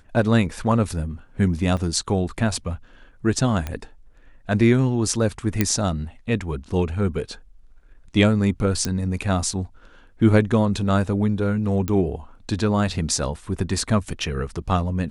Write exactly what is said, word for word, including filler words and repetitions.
At length one of them, whom the others called Caspar, retired, and the Earl was left with his son, Edward Lord Herbert, the only person in the castle who had gone to neither window nor door to delight himself with the discomfiture of the Parliament